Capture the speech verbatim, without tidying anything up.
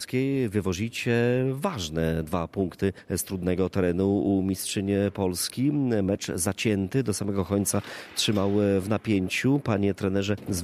Wywozicie ważne dwa punkty z trudnego terenu u mistrzyni Polski. Mecz zacięty, do samego końca trzymał w napięciu. Panie trenerze,